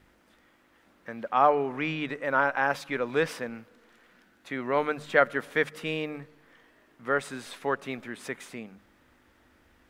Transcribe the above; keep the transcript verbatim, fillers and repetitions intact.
And I will read, and I ask you to listen to Romans chapter fifteen, verses fourteen through sixteen.